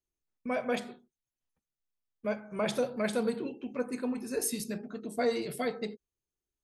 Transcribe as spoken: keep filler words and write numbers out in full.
Mas, mas, mas, mas, ta- mas também tu, tu pratica muito exercício, né? Porque tu faz, faz tempo.